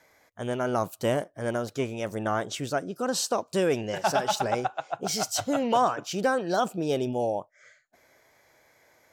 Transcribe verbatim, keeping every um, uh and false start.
And then I loved it. And then I was gigging every night. And she was like, you've got to stop doing this, actually. This is too much. You don't love me anymore.